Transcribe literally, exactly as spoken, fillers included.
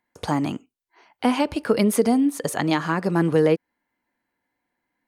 planning. A happy coincidence, as Anja Hagemann will later